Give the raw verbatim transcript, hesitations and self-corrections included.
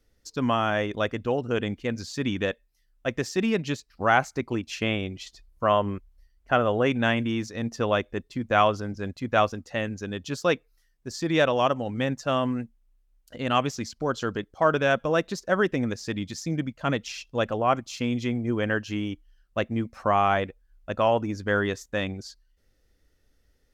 to my like adulthood in Kansas City that like the city had just drastically changed from kind of the late nineties into like the two thousands and twenty tens. And it just like the city had a lot of momentum, and obviously sports are a big part of that, but like just everything in the city just seemed to be kind of ch- like a lot of changing, new energy, like new pride, like all these various things.